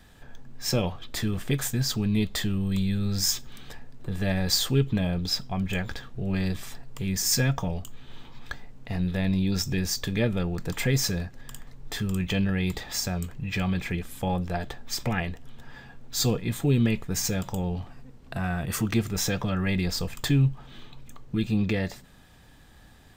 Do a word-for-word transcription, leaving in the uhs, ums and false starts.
So to fix this, we need to use the sweepnobs object with a circle, and then use this together with the tracer to generate some geometry for that spline. So if we make the circle, uh, if we give the circle a radius of two, we can get